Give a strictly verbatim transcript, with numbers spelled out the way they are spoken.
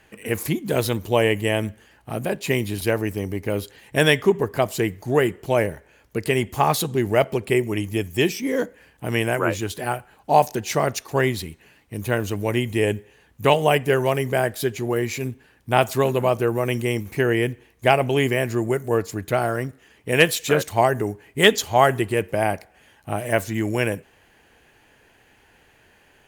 If he doesn't play again, uh, that changes everything because, and then Cooper Kupp's a great player, but can he possibly replicate what he did this year? I mean, that right. was just out, off the charts crazy in terms of what he did. Don't like their running back situation. Not thrilled about their running game, period. Got to believe Andrew Whitworth's retiring. And it's just right. hard to it's hard to get back uh, after you win it.